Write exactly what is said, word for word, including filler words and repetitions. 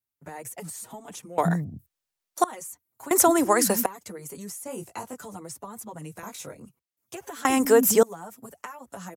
bags, and so much more. Plus, Quince only works with factories that use safe, ethical, and responsible manufacturing. Get the high-end goods you'll love without the high